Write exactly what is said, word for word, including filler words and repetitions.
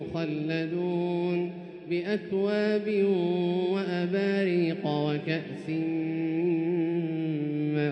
مخلدون بأكواب وأباريق وكأس